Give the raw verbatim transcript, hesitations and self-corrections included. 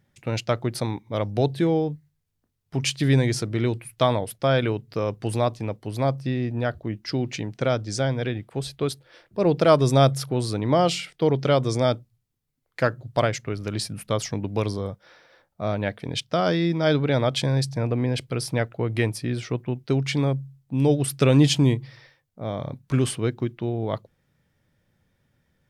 неща, които съм работил, почти винаги са били от уста на уста или от а, познати на познати, някой чул, че им трябва дизайнер или какво си. Тоест, първо трябва да знаят с какво се занимаваш, второ трябва да знаят как го правиш, т.е. дали си достатъчно добър за а, някакви неща и най-добрият начин е наистина да минеш през някои агенции, защото те учи на много странични а, плюсове, които ако